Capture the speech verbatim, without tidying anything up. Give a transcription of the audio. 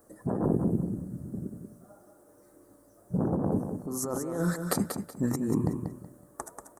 Ẓriɣ-k din.